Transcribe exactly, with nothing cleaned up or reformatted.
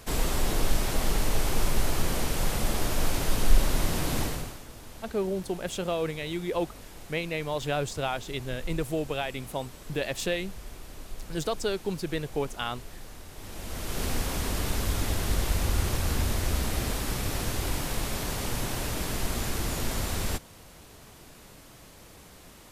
Rondom F C Groningen en jullie ook meenemen als luisteraars in, uh, in de voorbereiding van de F C. Dus dat uh, komt er binnenkort aan.